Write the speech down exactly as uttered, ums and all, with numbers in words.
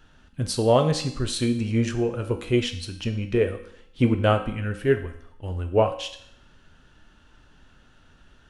And so long as he pursued the usual avocations of Jimmie Dale, he would not be interfered with, only watched.